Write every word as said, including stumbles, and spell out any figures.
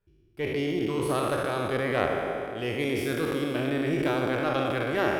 کہ ٹیم دو سال تک کام کرے گا، لیکن اس نے تو تین مہینے میں ہی کام کرنا بند کر دیا۔